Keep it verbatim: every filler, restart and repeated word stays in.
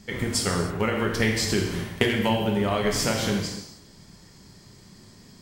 tickets or whatever it takes to get involved in the August sessions.